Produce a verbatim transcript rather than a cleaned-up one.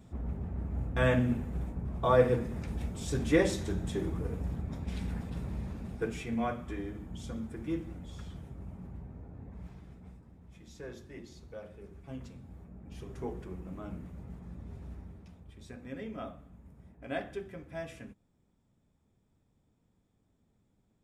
And I had suggested to her that she might do some forgiveness. She says this about her painting, and she'll talk to it in a moment. She sent me an email. An act of compassion